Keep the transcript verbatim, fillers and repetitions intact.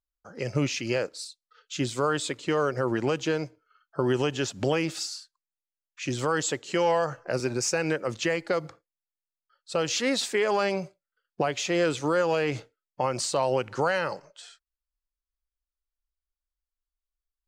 in who she is. She's very secure in her religion, her religious beliefs. She's very secure as a descendant of Jacob. So she's feeling like she is really on solid ground.